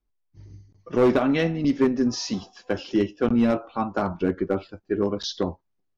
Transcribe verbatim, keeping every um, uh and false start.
Roedd angen i ni fynd yn syth, felly aethon ni â'r plant adref gyda'r llythyr o'r ysgol.